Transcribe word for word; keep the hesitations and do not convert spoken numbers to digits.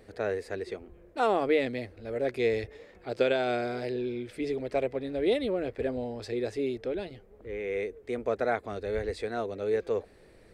está de esa lesión? No, bien, bien. La verdad que hasta ahora el físico me está respondiendo bien y bueno, esperamos seguir así todo el año. Eh, tiempo atrás, cuando te habías lesionado, cuando había todo